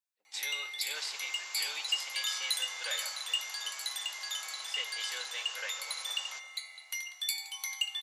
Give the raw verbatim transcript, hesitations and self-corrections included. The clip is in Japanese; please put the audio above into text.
じゅうシリーズじゅういちシリーズンぐらいあってにせんにじゅうねんぐらいの終わったのかな。